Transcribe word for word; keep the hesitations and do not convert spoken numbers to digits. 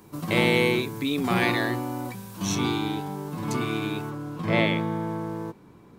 A, B minor, G, D, A.